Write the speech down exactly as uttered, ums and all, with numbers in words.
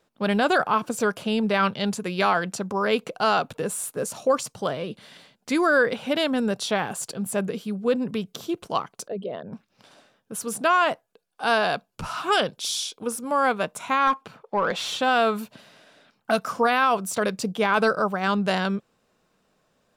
when another officer came down into the yard to break up this, this horseplay, Dewar hit him in the chest and said that he wouldn't be keep-locked again. This was not a punch. It was more of a tap or a shove. A crowd started to gather around them.